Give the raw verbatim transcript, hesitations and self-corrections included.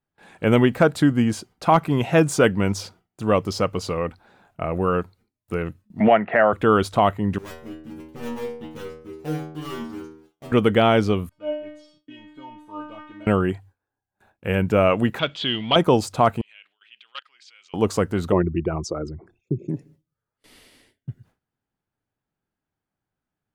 And then we cut to these talking head segments throughout this episode, uh, where the one character is talking directly under the guise of it's being filmed for a documentary. And uh, we cut to Michael's talking head, where he directly says it looks like there's going to be downsizing.